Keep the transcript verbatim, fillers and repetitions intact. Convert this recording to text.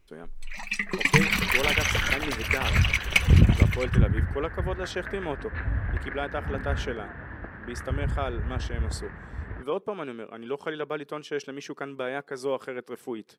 מצוין. אוקיי, כל אגב שחקן נהדר. והפועל תל אביב, כל הכבוד לה שהחתימה אותו. היא קיבלה את ההחלטה שלה, בהסתמך על מה שהם עשו. ועוד פעם אני אומר, אני לא חלילה בא לטעון שיש למישהו כאן בעיה כזו או אחרת רפואית.